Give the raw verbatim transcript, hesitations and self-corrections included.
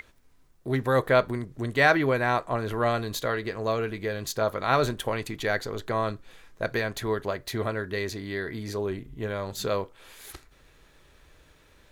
we broke up when when Gabby went out on his run and started getting loaded again and stuff. And I was in twenty-two Jacks. I was gone. That band toured like two hundred days a year easily, you know. So